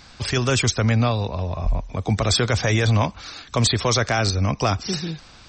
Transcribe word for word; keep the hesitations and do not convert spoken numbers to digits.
el fil de justament el, el, la comparació que feies, no? Com si fos a casa, no? Clar, uh-huh.